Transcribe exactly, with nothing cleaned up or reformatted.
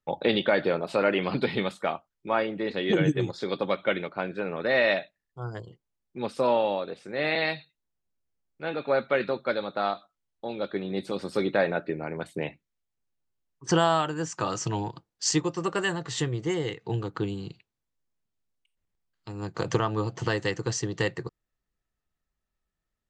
もう絵に描いたようなサラリーマンといいますか、満員電車揺られても仕事ばっかりの感じなので、はい。もうそうですね。なんかこうやっぱりどっかでまた音楽に熱を注ぎたいなっていうのはありますね。それはあれですか？その、仕事とかではなく趣味で音楽に、あのなんかドラムを叩いたりとかしてみたいってこと？